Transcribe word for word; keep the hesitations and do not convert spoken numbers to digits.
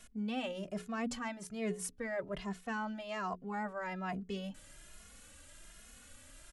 Nay, if my time is near, the Spirit would have found me out wherever I might be.